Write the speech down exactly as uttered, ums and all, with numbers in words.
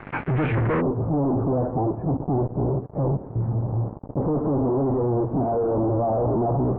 Just both need to react on two points in this case. The first one is a litigating this matter in Nevada, and that is